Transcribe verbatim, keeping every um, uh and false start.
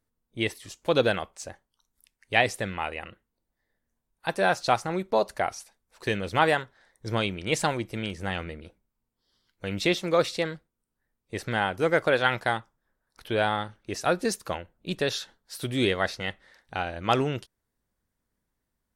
Jest już po dobranocce. Ja jestem Marian. A teraz czas na mój podcast, w którym rozmawiam z moimi niesamowitymi znajomymi. Moim dzisiejszym gościem jest moja droga koleżanka, która jest artystką i też studiuje właśnie e, malunki.